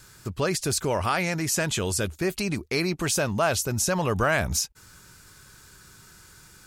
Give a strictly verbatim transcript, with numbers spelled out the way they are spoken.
the place to score high-end essentials at fifty to eighty percent less than similar brands.